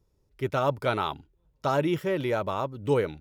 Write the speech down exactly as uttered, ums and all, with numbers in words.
کتاب کا نام: تاریخِ لیاباد دوئم